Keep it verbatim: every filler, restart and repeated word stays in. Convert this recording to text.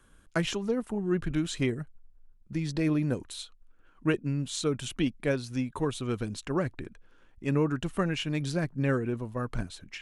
I shall therefore reproduce here these daily notes, written, so to speak, as the course of events directed, in order to furnish an exact narrative of our passage.